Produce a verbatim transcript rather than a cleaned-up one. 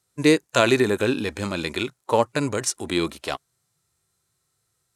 ന്റെ തളിരിലകൾ ലഭ്യമല്ലെങ്കിൽ cotton buds ഉപയോഗിക്കാം.